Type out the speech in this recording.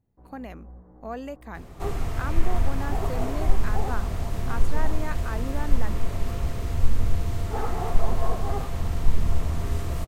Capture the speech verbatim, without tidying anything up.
ᱠᱷᱚᱱᱮᱢ ᱚᱞ ᱞᱮᱠᱷᱟᱱ ᱟᱢ ᱫᱚ ᱚᱱᱟ ᱥᱮᱢᱞᱮᱫ ᱟᱨᱵᱟᱝ ᱟᱥᱲᱟ ᱨᱮᱭᱟᱜ ᱟᱹᱭᱩᱨᱟᱱ ᱞᱟᱹᱜᱤᱫ